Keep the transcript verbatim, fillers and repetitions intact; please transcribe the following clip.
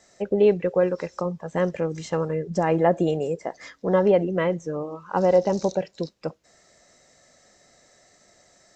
Equilibrio, quello che conta sempre, lo dicevano già i latini, cioè una via di mezzo, avere tempo per tutto.